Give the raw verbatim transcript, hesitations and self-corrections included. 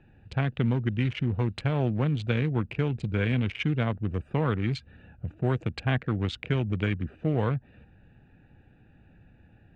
attacked a Mogadishu hotel Wednesday were killed today in a shootout with authorities. A fourth attacker was killed the day before.